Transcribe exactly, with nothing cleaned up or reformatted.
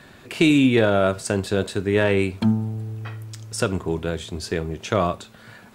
Key uh, centre to the A seven chord, as you can see on your chart,